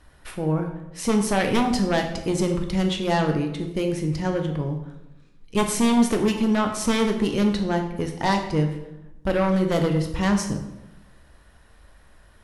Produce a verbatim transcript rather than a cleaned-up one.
For, since our intellect is in potentiality to things intelligible, it seems that we cannot say that the intellect is active, but only that it is passive.